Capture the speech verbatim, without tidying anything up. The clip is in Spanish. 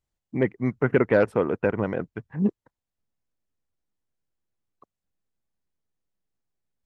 Me, me prefiero quedar solo eternamente.